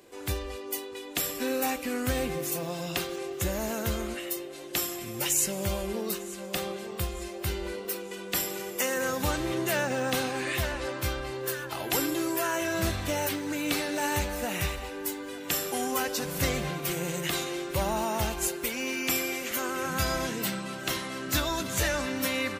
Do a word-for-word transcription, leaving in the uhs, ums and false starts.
Like a rainfall down my soul, and I wonder, I wonder why you look at me like that. What you thinking? What's behind? Don't tell me,